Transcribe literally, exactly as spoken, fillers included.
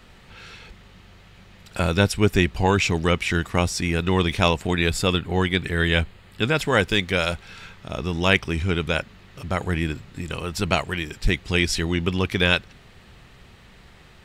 Uh, that's with a partial rupture across the uh, Northern California, Southern Oregon area. And that's where I think uh, uh, the likelihood of that about ready to, you know, it's about ready to take place here. We've been looking at